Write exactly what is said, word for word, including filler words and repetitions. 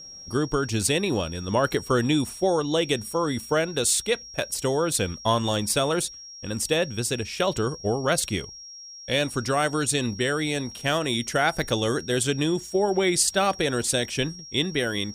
Group urges anyone in the market for a new four-legged furry friend to skip pet stores and online sellers and instead visit a shelter or rescue. And for drivers in Berrien County, traffic alert, there's a new four-way stop intersection in Berrien